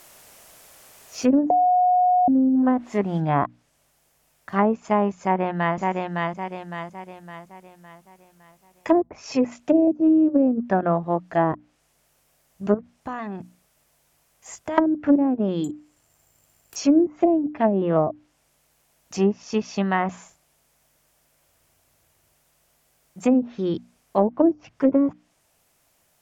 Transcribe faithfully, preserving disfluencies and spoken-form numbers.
市民祭りが開催されます。各種ステージイベントのほか、物販、スタンプラリー、抽選会を実施します。ぜひお越しください。